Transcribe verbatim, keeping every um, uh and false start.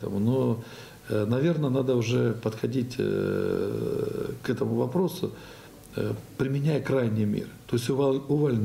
Но, наверное, надо уже подходить к этому вопросу, применяя крайние меры, то есть увольнять.